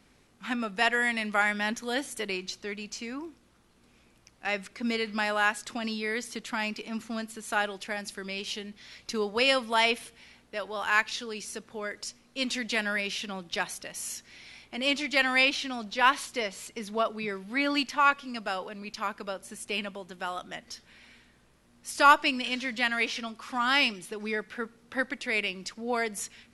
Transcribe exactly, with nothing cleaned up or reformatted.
I'm a veteran environmentalist at age thirty-two. I've committed my last twenty years to trying to influence societal transformation to a way of life that will actually support intergenerational justice. And intergenerational justice is what we are really talking about when we talk about sustainable development. Stopping the intergenerational crimes that we are per perpetrating towards